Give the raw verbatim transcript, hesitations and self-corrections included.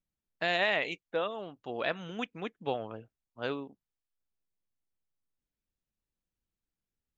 É, então, pô, é muito, muito bom, velho. Eu,